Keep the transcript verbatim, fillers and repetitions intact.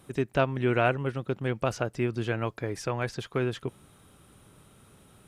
Eu tentar melhorar, mas nunca tomei um passo ativo do género, ok, são estas coisas que eu